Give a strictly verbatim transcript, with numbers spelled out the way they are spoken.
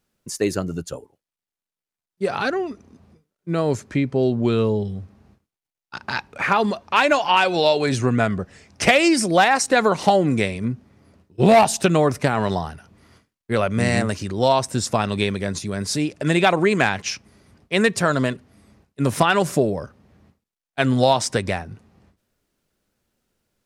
and stays under the total. Yeah, I don't know if people will. I, how I know I will always remember K's last ever home game lost to North Carolina. You're like, man, mm-hmm. like he lost his final game against U N C, and then he got a rematch in the tournament in the Final Four and lost again.